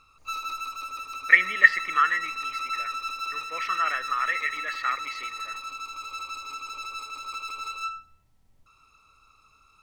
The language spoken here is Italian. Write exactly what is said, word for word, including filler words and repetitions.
Prendi la settimana enigmistica. Non posso andare al mare e rilassarmi senza.